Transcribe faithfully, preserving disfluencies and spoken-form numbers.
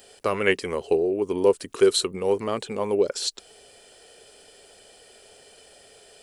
Dominating the whole were the lofty cliffs of North Mountain on the west.